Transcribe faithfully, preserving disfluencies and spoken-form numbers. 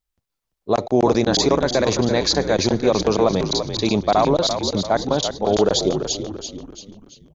La coordinació requereix un nexe que ajunti els dos elements, siguin paraules, sintagmes o oracions.